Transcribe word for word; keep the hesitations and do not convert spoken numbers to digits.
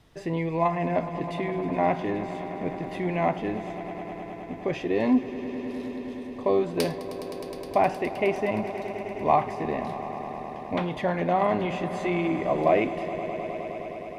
And you line up the two notches with the two notches. You push it in, close the plastic casing, locks it in. When you turn it on, you should see a light